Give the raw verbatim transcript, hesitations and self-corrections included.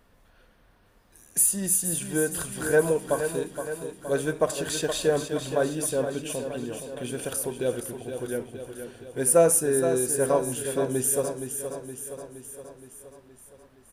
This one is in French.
Si, si je veux être vraiment parfait, bah, je vais partir chercher un peu de maïs et un peu de champignons que je vais faire sauter avec le brocoli. Mais ça, c'est rare où je fais mes ça.